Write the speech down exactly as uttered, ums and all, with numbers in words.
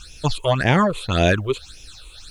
on our side was